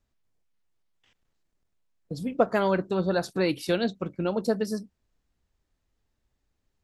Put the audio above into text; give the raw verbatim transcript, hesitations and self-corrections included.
Es muy bacano ver todo eso, las predicciones, porque uno muchas veces